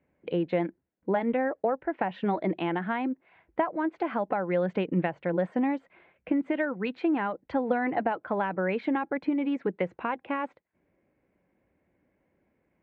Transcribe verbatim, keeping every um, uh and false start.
agent, lender, or professional in Anaheim that wants to help our real estate investor listeners, consider reaching out to learn about collaboration opportunities with this podcast